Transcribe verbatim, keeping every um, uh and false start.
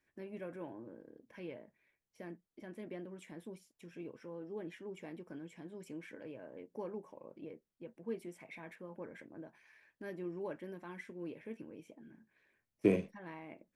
那遇到这种，他也像像这边都是全速，就是有时候如果你是路权，就可能全速行驶了，也过路口也也不会去踩刹车或者什么的，那就如果真的发生事故，也是挺危险的。所以对。看来